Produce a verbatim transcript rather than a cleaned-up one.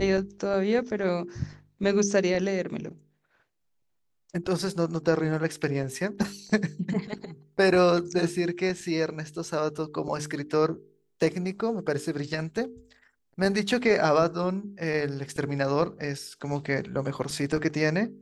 leído todavía, pero me gustaría leérmelo. Entonces no, no te arruino la experiencia, pero decir que sí, Ernesto Sábato como escritor técnico me parece brillante. Me han dicho que Abaddon, el exterminador, es como que lo mejorcito que tiene.